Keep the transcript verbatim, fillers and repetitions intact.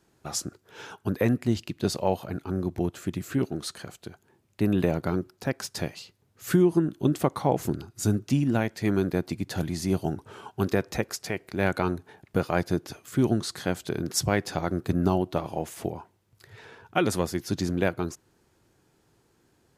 lassen. Und endlich gibt es auch ein Angebot für die Führungskräfte, den Lehrgang TexTech. Führen und Verkaufen sind die Leitthemen der Digitalisierung und der TexTech-Lehrgang bereitet Führungskräfte in zwei Tagen genau darauf vor. Alles, was Sie zu diesem Lehrgang